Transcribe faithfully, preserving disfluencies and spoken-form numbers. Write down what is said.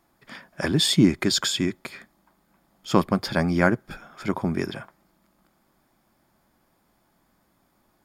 eller psykisk syk, så at man trenger hjelp for å komme videre.